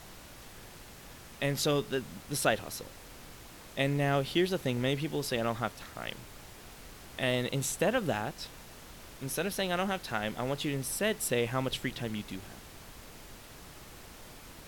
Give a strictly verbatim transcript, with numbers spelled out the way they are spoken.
And so the the side hustle. And now here's the thing. Many people say I don't have time. And instead of that, instead of saying I don't have time, I want you to instead say how much free time you do have.